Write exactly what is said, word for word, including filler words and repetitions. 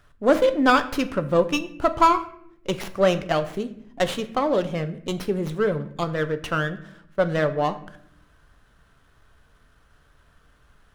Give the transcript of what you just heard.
"Was it not too provoking, Papa?" exclaimed Elsie, as she followed him into his room on their return from their walk.